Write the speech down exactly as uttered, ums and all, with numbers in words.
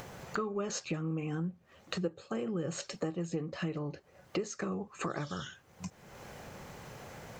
Go west, young man, to the playlist that is entitled Disco Forever.